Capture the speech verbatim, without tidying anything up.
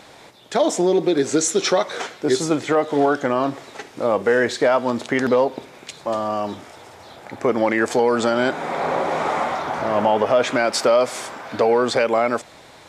Tell us a little bit, is this the truck? This it's is the truck we're working on. Uh, Barry Scavlan's Peterbilt. Um, we're putting one of your floors in it. Um, all the hush mat stuff, doors, headliner.